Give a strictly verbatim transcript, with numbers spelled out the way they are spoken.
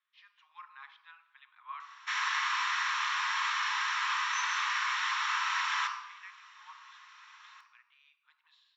ژور national film award